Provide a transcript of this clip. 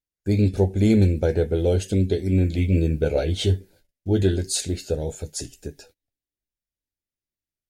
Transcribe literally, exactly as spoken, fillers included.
Wegen Problemen bei der Beleuchtung der innenliegenden Bereiche wurde letztlich darauf verzichtet.